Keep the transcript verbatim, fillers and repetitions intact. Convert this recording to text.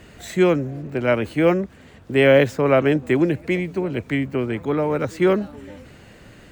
de la región debe haber solamente un espíritu, el espíritu de colaboración.